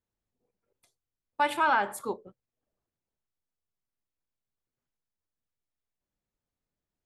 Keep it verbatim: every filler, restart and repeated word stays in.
Pode falar, desculpa.